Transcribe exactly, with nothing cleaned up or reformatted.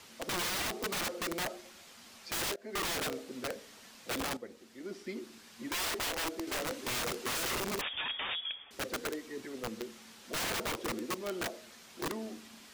അപ്പൊ ലോകത്ത് നടക്കുന്ന ചരക്കുകളുടെ എല്ലാം പഠിക്കും. ഇത് സി ഇതേ ക്വാളിറ്റിയിലാണ് പച്ചക്കറി കയറ്റുന്നുണ്ട്. വളരെ കുറച്ചുള്ളൂ. ഇതൊന്നുമല്ല, ഒരു